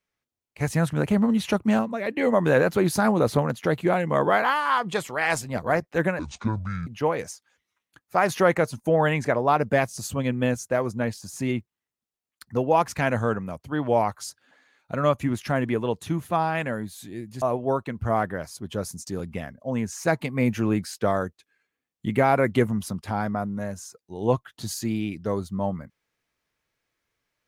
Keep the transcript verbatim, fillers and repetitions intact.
Castellanos can be like, hey, remember when you struck me out? I'm like, I do remember that. That's why you signed with us. So I won't strike you out anymore, right? Ah, I'm just razzing you, right? They're going to be joyous. Five strikeouts in four innings. Got a lot of bats to swing and miss. That was nice to see. The walks kind of hurt him, though. Three walks. I don't know if he was trying to be a little too fine or he's just a work in progress with Justin Steele again. Only his second major league start. You got to give him some time on this. Look to see those moments.